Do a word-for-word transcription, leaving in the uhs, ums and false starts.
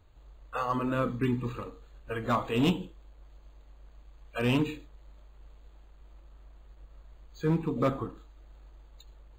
عملنا bring to front. نرجعه تاني arrange send to backward